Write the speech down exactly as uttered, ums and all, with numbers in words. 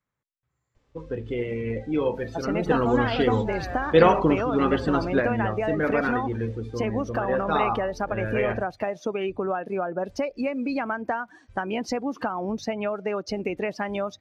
perché io En personalmente non esta lo zona es conoscevo, donde está el però ho conosciuto golpeo una en este persona momento, en splendida. Aldea del Sembra banale Fresno. dirlo in questo Se momento, ma busca in un hombre que ha realtà, eh, desaparecido ragazzi, tras caer su vehículo al río Alberche, y en Villamanta también se busca a un señor de ochenta y tres años